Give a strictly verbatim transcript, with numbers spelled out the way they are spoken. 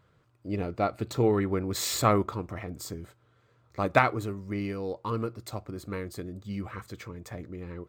you know, that Vettori win was so comprehensive. Like, that was a real, I'm at the top of this mountain and you have to try and take me out.